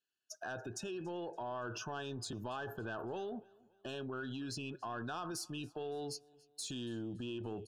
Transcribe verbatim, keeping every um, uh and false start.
at the table are trying to vie for that role, and we're using our novice meeples to be able